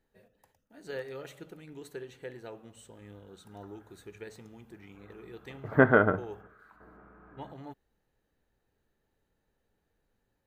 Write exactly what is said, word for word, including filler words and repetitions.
Mas é, eu acho que eu também gostaria de realizar alguns sonhos malucos se eu tivesse muito dinheiro. Eu tenho, pô, uma, uma